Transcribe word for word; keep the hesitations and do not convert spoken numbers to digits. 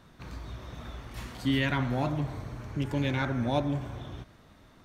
que era módulo, me condenaram módulo.